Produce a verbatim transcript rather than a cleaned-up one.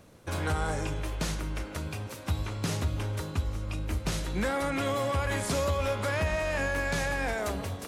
Never knew what it's all about.